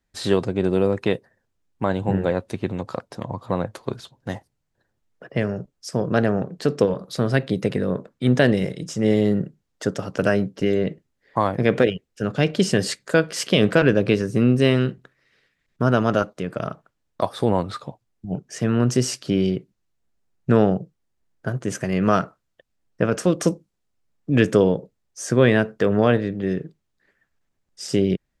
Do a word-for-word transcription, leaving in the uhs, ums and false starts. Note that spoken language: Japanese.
市場だけでどれだけ、まあ日本がうん。やっていけるのかっていうのはわからないところですもんね。でも、そう、まあでも、ちょっと、そのさっき言ったけど、インターンでいちねんちょっと働いて、はい。なんかやっぱり、その会計士の資格試験受かるだけじゃ全然、まだまだっていうか、あ、そうなんですか。もう専門知識の、なんていうんですかね、まあ、やっぱと、取ると、すごいなって思われるし、